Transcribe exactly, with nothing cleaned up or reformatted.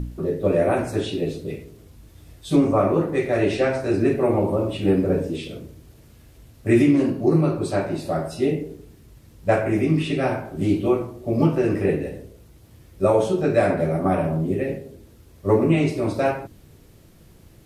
de toleranță și respect. Sunt valori pe care și astăzi le promovăm și le îmbrățișăm. Privim în urmă cu satisfacție, dar privim și la viitor cu multă încredere. La o sută de ani de la Marea Unire, România este un stat